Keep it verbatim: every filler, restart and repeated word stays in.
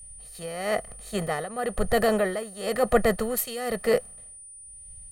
ஏ இந்த அலமாரி புத்தகங்கள்ல ஏகப்பட்ட தூசியா இருக்கு.